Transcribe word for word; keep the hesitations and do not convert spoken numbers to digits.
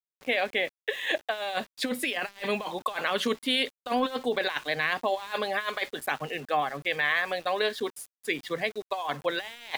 โอเคโอเคเอ่อชุดสีอะไรมึงบอกกูก่อนเอาชุดที่ต้องเลือกกูเป็นหลักเลยนะเพราะว่ามึงห้ามไปปรึกษาคนอื่นก่อนโอเคไหมมึงต้องเลือกชุดสี่ชุดให้กูก่อนคนแรก